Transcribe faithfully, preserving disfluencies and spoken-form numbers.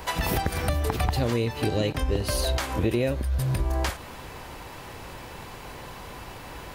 Tell me if you like this video.